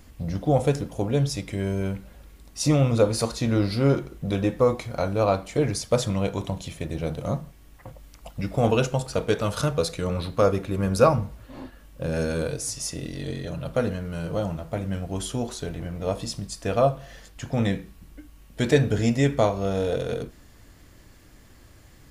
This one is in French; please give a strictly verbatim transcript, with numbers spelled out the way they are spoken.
Du coup, en fait, le problème, c'est que si on nous avait sorti le jeu de l'époque à l'heure actuelle, je sais pas si on aurait autant kiffé déjà de un. Du coup, en vrai, je pense que ça peut être un frein parce qu'on joue pas avec les mêmes armes. Euh, c'est, c'est- on n'a pas les mêmes, ouais, on n'a pas les mêmes ressources, les mêmes graphismes, et cetera. Du coup, on est peut-être bridé par, euh,